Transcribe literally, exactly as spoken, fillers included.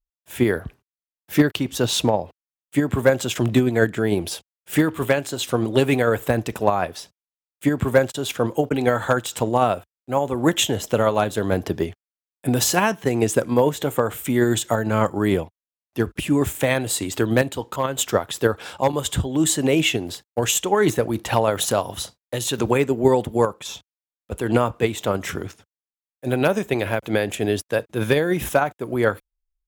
Fear. Fear keeps us small. Fear prevents us from doing our dreams. Fear prevents us from living our authentic lives. Fear prevents us from opening our hearts to love and all the richness that our lives are meant to be. And the sad thing is that most of our fears are not real. They're pure fantasies, they're mental constructs, they're almost hallucinations or stories that we tell ourselves as to the way the world works, but they're not based on truth. And another thing I have to mention is that the very fact that we are